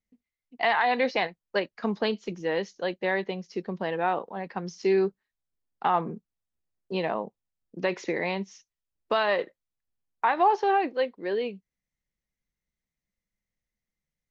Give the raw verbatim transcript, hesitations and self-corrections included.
And I understand, like complaints exist. Like there are things to complain about when it comes to, um, you know, the experience. But I've also had like really